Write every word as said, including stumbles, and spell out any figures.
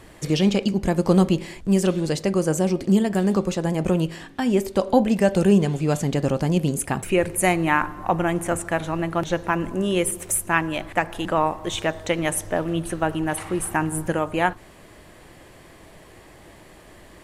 zwierzęcia i uprawy konopi. Nie zrobił zaś tego za zarzut nielegalnego posiadania broni, a jest to obligatoryjne, mówiła sędzia Dorota Niewińska. Twierdzenia obrońcy oskarżonego, że pan nie jest w stanie takiego świadczenia spełnić z uwagi na swój stan zdrowia,